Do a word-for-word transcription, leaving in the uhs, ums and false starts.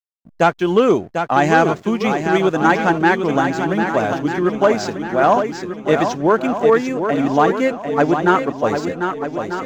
Doctor Liu, Doctor I have Liu, a Fuji three with a Nikon macro lens and ring flash. Would you replace it? Well, if it's working for you and you like it, I would not replace it.